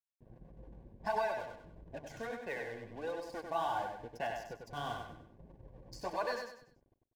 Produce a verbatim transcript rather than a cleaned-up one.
However, a true theory will survive the test of time. So what is